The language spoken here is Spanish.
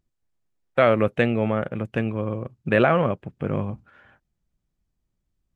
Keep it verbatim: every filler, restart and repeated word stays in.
Claro, los tengo más, los tengo de lado, nomás, pues, pero